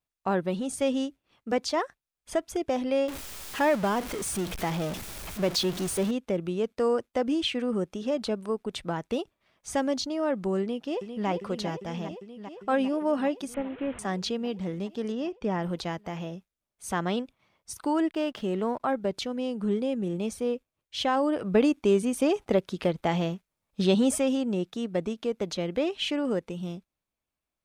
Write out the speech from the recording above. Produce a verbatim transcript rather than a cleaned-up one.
اور وہیں سے ہی بچہ سب سے پہلے ہر بات سیکھتا ہے۔ بچے کی صحیح تربیت تو تبھی شروع ہوتی ہے جب وہ کچھ باتیں سمجھنے اور بولنے کے لائق ہو جاتا ہے، اور یوں وہ ہر قسم کے سانچے میں ڈھلنے کے لیے تیار ہو جاتا ہے۔ سامعین، اسکول کے کھیلوں اور بچوں میں گھلنے ملنے سے شعور بڑی تیزی سے ترقی کرتا ہے۔ یہیں سے ہی نیکی بدی کے تجربے شروع ہوتے ہیں۔